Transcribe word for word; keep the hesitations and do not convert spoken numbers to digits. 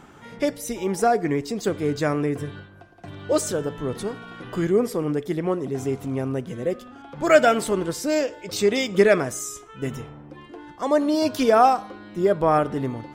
Hepsi imza günü için çok heyecanlıydı. O sırada Proto, kuyruğun sonundaki limon ile Zeyt'in yanına gelerek "Buradan sonrası içeri giremez" dedi. "Ama niye ki ya?" diye bağırdı Limon.